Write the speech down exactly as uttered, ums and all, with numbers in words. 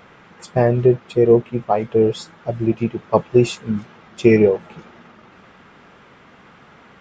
expanded Cherokee writers' ability to publish in Cherokee.